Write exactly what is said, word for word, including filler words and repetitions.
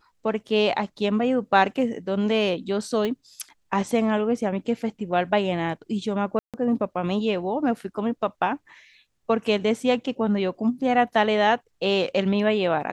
porque aquí en Valledupar, que es donde yo soy, hacen algo que se llama que Festival Vallenato. Y yo me acuerdo que mi papá me llevó, me fui con mi papá, porque él decía que cuando yo cumpliera tal edad, eh, él me iba a llevar